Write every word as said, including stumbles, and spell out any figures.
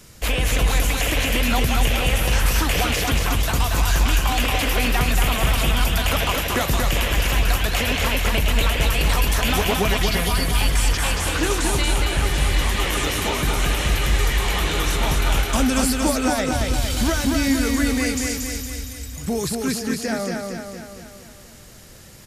Under the spotlight, brand new remix, Boss Crystal Town.